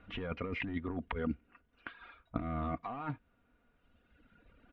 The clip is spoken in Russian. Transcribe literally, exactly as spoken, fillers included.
те отраслей группы А,